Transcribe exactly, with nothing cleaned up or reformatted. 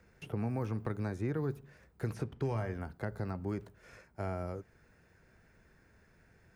что мы можем прогнозировать концептуально, как она будет э,